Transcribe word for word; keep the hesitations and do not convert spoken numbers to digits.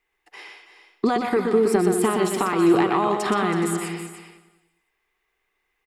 Let her bosom satisfy you at all times.